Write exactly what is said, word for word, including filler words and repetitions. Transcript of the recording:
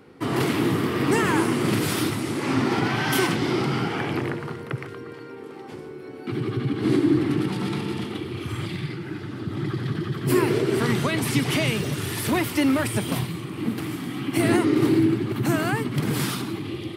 From whence you came, swift and merciful.